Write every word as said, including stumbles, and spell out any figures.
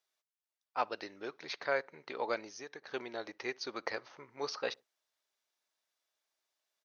Aber den Möglichkeiten, die organisierte Kriminalität zu bekämpfen, muss Rechnung